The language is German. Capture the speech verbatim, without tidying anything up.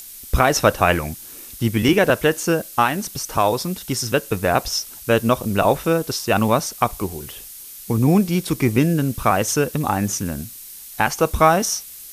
Preisverteilung. Die Beleger der Plätze eins bis tausend dieses Wettbewerbs werden noch im Laufe des Januars abgeholt. Und nun die zu gewinnenden Preise im Einzelnen. Erster Preis